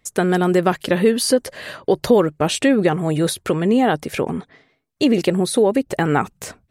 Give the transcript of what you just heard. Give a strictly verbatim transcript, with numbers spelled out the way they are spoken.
mellan det vackra huset och torparstugan hon just promenerat ifrån, i vilken hon sovit en natt,